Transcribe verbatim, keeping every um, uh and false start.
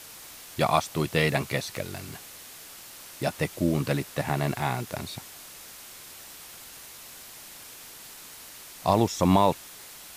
ja astui teidän keskellenne, ja te kuuntelitte hänen ääntänsä. Alussa Malt